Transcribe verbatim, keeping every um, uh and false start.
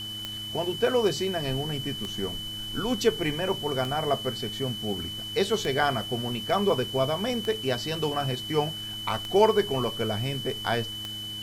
Cuando usted lo designan en una institución, luche primero por ganar la percepción pública. Eso se gana comunicando adecuadamente y haciendo una gestión acorde con lo que la gente ha